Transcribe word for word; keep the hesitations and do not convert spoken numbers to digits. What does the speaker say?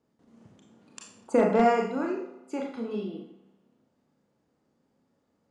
تبادل تقني